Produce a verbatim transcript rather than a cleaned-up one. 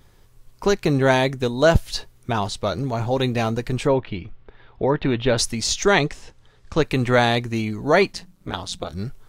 Click and drag the left mouse button while holding down the Control key. Or to adjust the strength, click and drag the right mouse button